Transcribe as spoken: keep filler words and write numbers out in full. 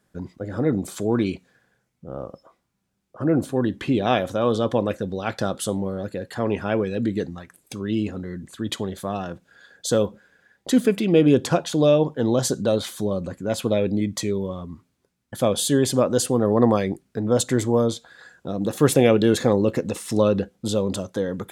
and like one hundred forty, uh, one hundred forty P I. If that was up on like the blacktop somewhere, like a county highway, that'd be getting like three hundred, three twenty-five. So two fifty maybe a touch low unless it does flood. Like that's what I would need to, um, if I was serious about this one or one of my investors was. Um, the first thing I would do is kind of look at the flood zones out there,